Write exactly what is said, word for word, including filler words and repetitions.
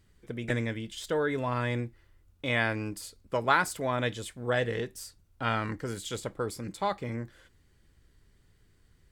at the beginning of each storyline. And the last one, I just read it um, because it's just a person talking.